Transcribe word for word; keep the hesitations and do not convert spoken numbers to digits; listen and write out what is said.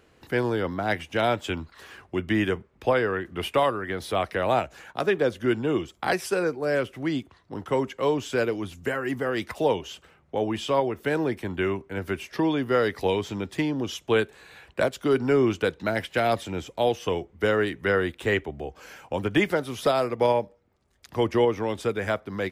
Finley or Max Johnson would be the player, the starter against South Carolina. I think that's good news. I said it last week when Coach O said it was very, very close. Well, we saw what Finley can do, and if it's truly very close and the team was split, that's good news that Max Johnson is also very, very capable. On the defensive side of the ball, Coach Orgeron said they have to make